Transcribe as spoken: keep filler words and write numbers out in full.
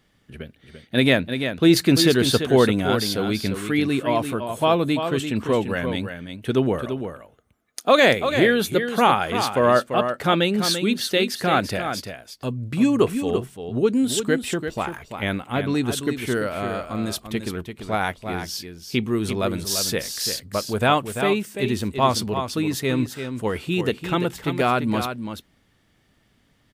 And again, and again, please consider, please consider supporting, supporting us so we can so freely, we can freely offer, offer quality, quality Christian, Christian programming, programming to the world. To the world. Okay, okay, here's, here's the prize, the prize for our, for our upcoming, upcoming sweepstakes, sweepstakes contest. contest. A beautiful, a beautiful wooden, wooden scripture, scripture plaque. plaque. And I believe the scripture, the scripture uh, on this particular, on this particular plaque, plaque is, is Hebrews eleven six. But without, without faith, faith, it is impossible, it is impossible to please him, him for he that cometh to God must